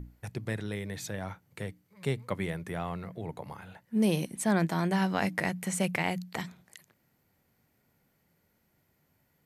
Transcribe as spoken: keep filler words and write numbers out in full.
tehty Berliinissä ja keik- keikkavientiä on ulkomaille. Niin, sanotaan tähän vaikka, että sekä että.